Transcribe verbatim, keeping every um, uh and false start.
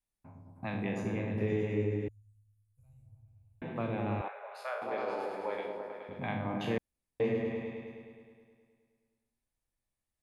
Al día siguiente para almorzar, pero bueno, la noche